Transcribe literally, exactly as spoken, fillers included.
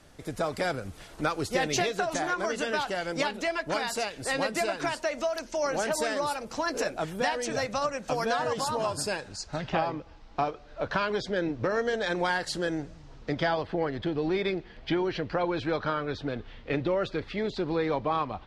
To tell Kevin, notwithstanding yeah, his attack. Let me finish, about, Kevin. Yeah, one, Democrats. One sentence, and one the Democrat sentence. they voted for is one Hillary sentence. Rodham Clinton. Very, That's who they voted for, not Obama. A very small sentence. Okay. Um, uh, uh, Congressman Berman and Waxman in California, two of the leading Jewish and pro-Israel congressmen, endorsed effusively Obama.